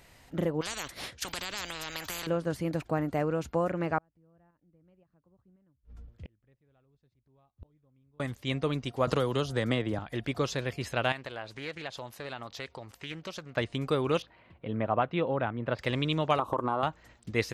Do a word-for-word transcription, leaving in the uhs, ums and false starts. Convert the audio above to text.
regulada. Superará nuevamente los doscientos cuarenta euros por megavatio hora de media. Jacobo Jimeno. El precio de la luz se sitúa hoy domingo en ciento veinticuatro euros de media. El pico se registrará entre las diez y las once de la noche con ciento setenta y cinco euros el megavatio hora, mientras que el mínimo para la jornada de